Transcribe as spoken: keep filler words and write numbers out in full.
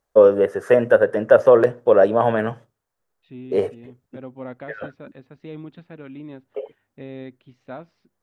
de sesenta, setenta soles, por ahí más o menos. Sí, Eh, sí, pero por acá sí, esa, esa sí hay muchas aerolíneas. Eh, quizás